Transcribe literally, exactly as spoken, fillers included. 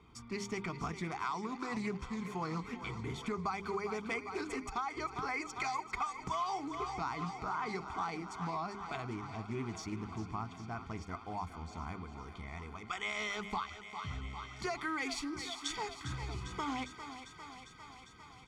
Just take a bunch of aluminum tinfoil and Mister Microwave and make this entire place go kaboom! Bye-bye, Appliance Mart. But I mean, have you even seen the coupons from that place? They're awful, so I wouldn't really care anyway. But uh, fine. Decorations, check. Bye.